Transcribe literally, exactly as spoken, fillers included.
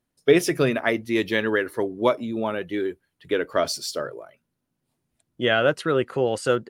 basically an idea generator for what you want to do to get across the start line. Yeah, that's really cool. So